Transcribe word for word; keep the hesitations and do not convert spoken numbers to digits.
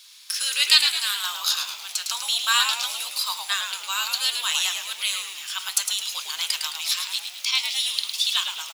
คือด้วยการทำงานเราอะค่ะมันจะต้องมีบ้างต้องยกของหนักหรือว่าเคลื่อนไหวอย่างรวดเร็วเนี่ยค่ะมันจะมีผลอะไรกับเราไหมคะไอ้แท่งที่อยู่ที่หลังเรา